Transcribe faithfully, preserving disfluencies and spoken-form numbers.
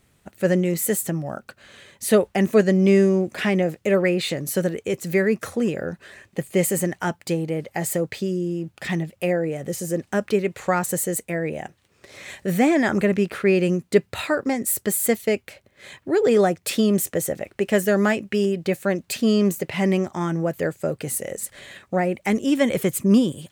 for the new system work. So, and for the new kind of iteration, so that it's very clear that this is an updated S O P kind of area. This is an updated processes area. Then I'm going to be creating department specific, really like team specific, because there might be different teams depending on what their focus is, right? And even if it's me,